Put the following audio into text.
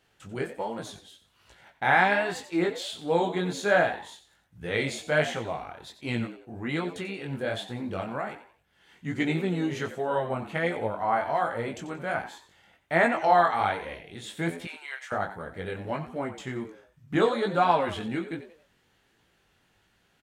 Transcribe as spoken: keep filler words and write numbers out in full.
with bonuses. As its slogan says, they specialize in realty investing done right. You can even use your four oh one k or I R A to invest. N R I A's fifteen-year track record and one point two billion dollars in new